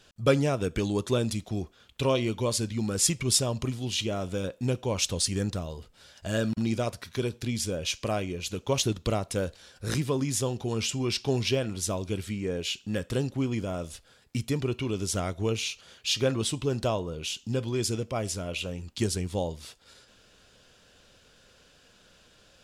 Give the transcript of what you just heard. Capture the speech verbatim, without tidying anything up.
Banhada pelo Atlântico, Troia goza de uma situação privilegiada na costa ocidental. A amenidade que caracteriza as praias da Costa de Prata rivalizam com as suas congêneres algarvias na tranquilidade e temperatura das águas, chegando a suplantá-las na beleza da paisagem que as envolve.